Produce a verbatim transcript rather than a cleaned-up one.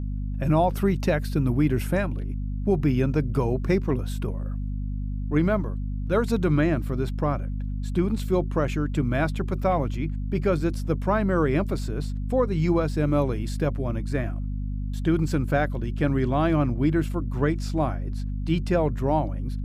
and all three texts in the Wieters family will be in the Go Paperless store. Remember, there's a demand for this product. Students feel pressure to master pathology because it's the primary emphasis for the U S M L E Step one exam. Students and faculty can rely on Wieters for great slides, detailed drawings,